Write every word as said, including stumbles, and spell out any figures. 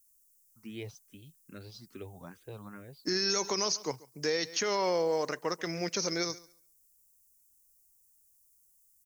D S T, no sé si tú lo jugaste alguna vez. Lo conozco. De hecho, recuerdo que muchos amigos